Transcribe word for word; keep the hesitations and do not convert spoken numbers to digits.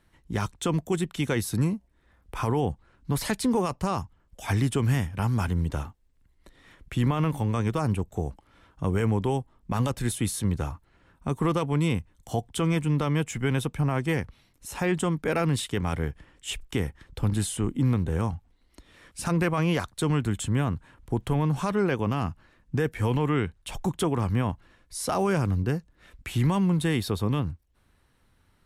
약점 꼬집기가 있으니 바로 너 살찐 것 같아, 관리 좀 해 란 말입니다. 비만은 건강에도 안 좋고 외모도 망가뜨릴 수 있습니다. 그러다 보니 걱정해 준다며 주변에서 편하게 살 좀 빼라는 식의 말을 쉽게 던질 수 있는데요. 상대방이 약점을 들추면 보통은 화를 내거나 내 변호를 적극적으로 하며 싸워야 하는데 비만 문제에 있어서는